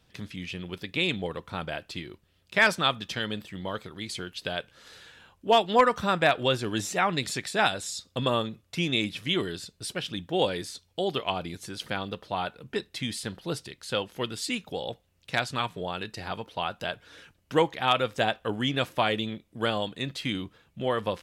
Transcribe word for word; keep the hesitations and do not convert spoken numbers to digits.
confusion with the game Mortal Kombat two. Kasnov determined through market research that while Mortal Kombat was a resounding success among teenage viewers, especially boys, older audiences found the plot a bit too simplistic. So for the sequel, Kasnov wanted to have a plot that broke out of that arena fighting realm into more of a